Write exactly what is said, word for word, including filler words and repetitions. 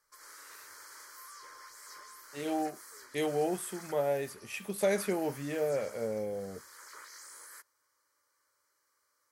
Eu, eu ouço, mas Chico Science eu ouvia. Uh,